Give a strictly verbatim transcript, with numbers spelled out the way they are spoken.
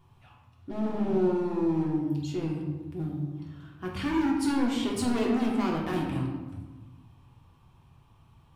嗯，是，嗯，啊，他们就是这位内化的代表。